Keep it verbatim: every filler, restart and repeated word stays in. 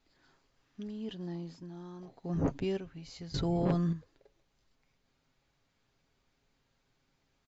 Мир наизнанку, первый сезон.